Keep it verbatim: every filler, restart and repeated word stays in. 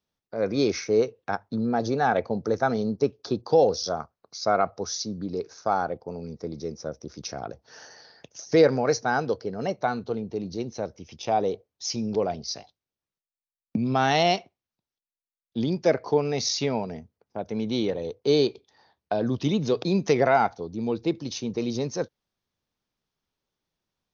riesce a immaginare completamente che cosa sarà possibile fare con un'intelligenza artificiale. Fermo restando che non è tanto l'intelligenza artificiale singola in sé, ma è l'interconnessione, fatemi dire, e uh, l'utilizzo integrato di molteplici intelligenze